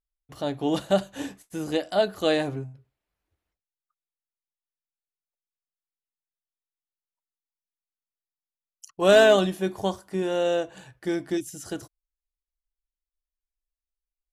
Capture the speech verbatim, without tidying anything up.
Contre un combat, ce serait incroyable. Ouais, on lui fait croire que, euh, que, que ce serait trop.